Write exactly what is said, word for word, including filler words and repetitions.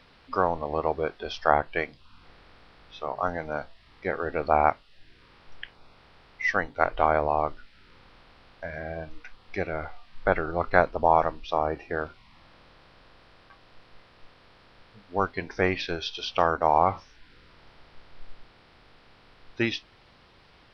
grown a little bit distracting. So I'm going to get rid of that, shrink that dialogue, and get a better look at the bottom side here. Work in faces to start off. These